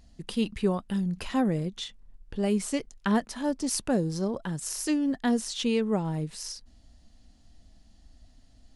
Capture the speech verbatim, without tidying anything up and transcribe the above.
To keep your own carriage, place it at her disposal as soon as she arrives.